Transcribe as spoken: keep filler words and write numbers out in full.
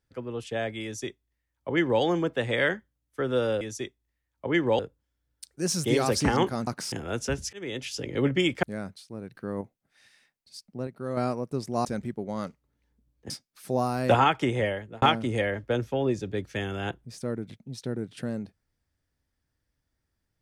a little shaggy. Is it? Are we rolling with the hair for the? Is it? Are we rolling? This is the off-season context. Yeah, that's that's gonna be interesting. It would be. Yeah, just let it grow. Just let it grow out. Let those locks and people want. Fly. The hockey hair. The yeah. hockey hair. Ben Foley's a big fan of that. He started. He started a trend.